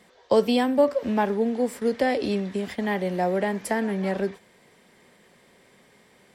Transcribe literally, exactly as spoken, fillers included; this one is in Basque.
Odhiambok marbungu fruta indigenaren laborantzan oinarritua du.